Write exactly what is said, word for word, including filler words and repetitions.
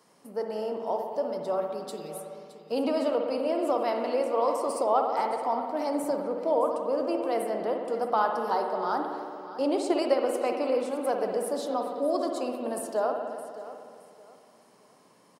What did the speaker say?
is the name of the majority choice. Individual opinions of M L As were also sought and a comprehensive report will be presented to the party high command. Initially, there were speculations that the decision of who the chief minister